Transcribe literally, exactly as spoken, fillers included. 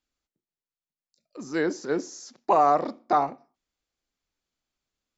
This is Sparta.